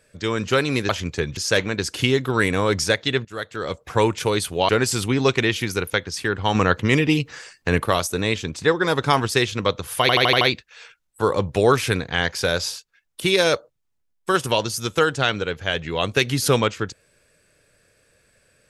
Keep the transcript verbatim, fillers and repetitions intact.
Doing joining me this Washington segment is Kia Guarino, Executive Director of Pro-Choice Washington. Join us as we look at issues that affect us here at home in our community and across the nation. Today, we're going to have a conversation about the fight, fight for abortion access. Kia, first of all, this is the third time that I've had you on. Thank you so much for. T-